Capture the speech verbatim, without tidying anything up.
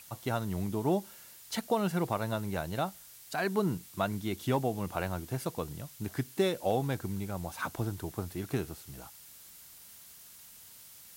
받게 하는 용도로 채권을 새로 발행하는 게 아니라 짧은 만기의 기업어음을 발행하기도 했었거든요. 근데 그때 어음의 금리가 뭐 사 퍼센트, 오 퍼센트 이렇게 됐었습니다.